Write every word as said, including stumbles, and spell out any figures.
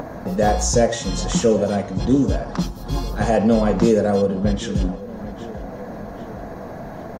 in that section to show that I could do that. I had no idea that I would eventually